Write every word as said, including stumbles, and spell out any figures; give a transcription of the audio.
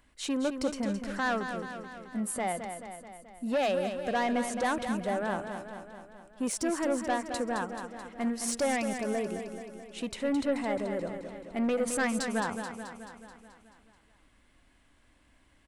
She looked at him proudly, and said, "Yea, but I misdoubt me thereof." He still had his back to Ralph, and was staring at the lady. She turned her head a little, and made a sign to Ralph.